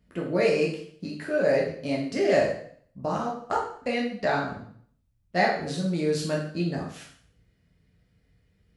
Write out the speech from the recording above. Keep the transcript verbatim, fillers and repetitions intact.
To wake, he could and did bob up and down. That was amusement enough.